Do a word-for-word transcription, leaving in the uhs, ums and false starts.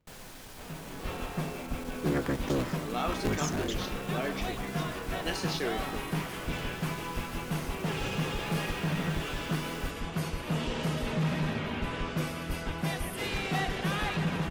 Allows the company largely necessary for